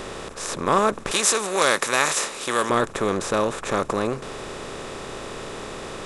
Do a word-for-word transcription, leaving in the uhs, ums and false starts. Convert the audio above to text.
Smart piece of work, that, he remarked to himself, chuckling.